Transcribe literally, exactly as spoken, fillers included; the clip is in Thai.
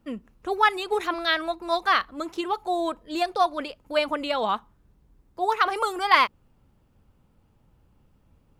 ทุกวันนี้กูทำงานงกๆอ่ะมึงคิดว่ากูเลี้ยงตัวกูกูเองคนเดียวเหรอกูก็ทำให้มึงด้วยแหละ